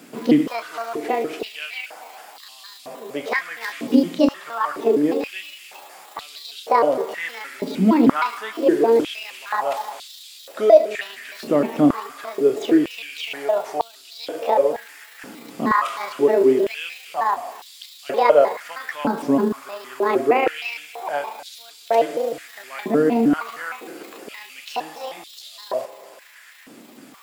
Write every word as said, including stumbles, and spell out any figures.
This morning, you're going to good start coming to the three, four, go. That's where we got a phone call from the library at library.